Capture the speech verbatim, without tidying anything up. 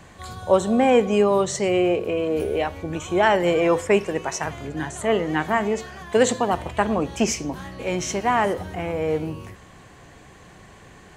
Os medios, e, e a publicidade e o feito de pasar nas teles, nas radios, todo iso pode aportar moitísimo. En xeral, eh,